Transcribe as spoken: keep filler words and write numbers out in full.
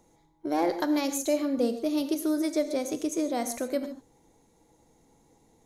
well अब next day हम देखते हैं कि सूजी जब जैसे किसी रेस्टोरेंट के